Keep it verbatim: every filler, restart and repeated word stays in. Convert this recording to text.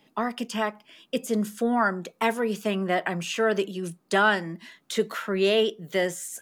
architect, it's informed everything that I'm sure that you've done to create this